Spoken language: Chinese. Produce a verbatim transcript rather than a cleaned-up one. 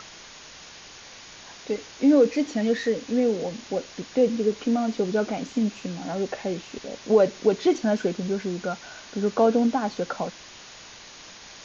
对，因为我之前就是因为我我对这个乒乓球比较感兴趣嘛，然后就开始学。我我之前的水平就是一个，比如说高中、大学考